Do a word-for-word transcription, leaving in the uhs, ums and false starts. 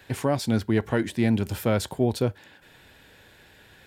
For us, and as we approach the end of the first quarter,